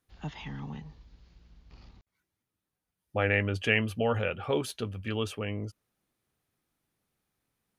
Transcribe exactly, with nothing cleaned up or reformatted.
of heroin. My name is James Moorhead, host of the Viewless Wings